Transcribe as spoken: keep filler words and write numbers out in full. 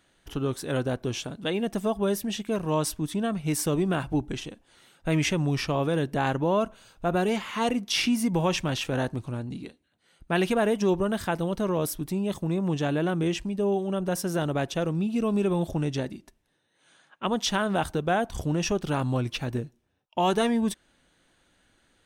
ارتدوکس ارادت داشتن و این اتفاق باعث میشه که راسپوتین هم حسابی محبوب بشه و میشه مشاور دربار و برای هر چیزی باهاش مشورت میکنن دیگه. ملکه برای جبران خدمات راسپوتین یه خونه مجلل هم بهش میده و اونم دست زن و بچه رو میگیره و میره به اون خونه جدید. اما چند وقت بعد خونه شد رمالکده. آدمی بود